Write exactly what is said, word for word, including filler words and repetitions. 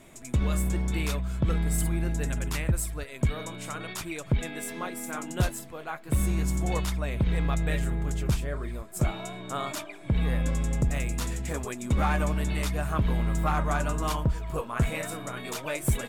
What's the deal? Looking sweeter than a banana split, and girl, I'm trying to peel. And this might sound nuts, but I can see it's foreplay. In my bedroom, put your cherry on top, huh? Yeah, hey. And when you ride on a nigga, I'm gonna vibe right along. Put my hands around your waist, let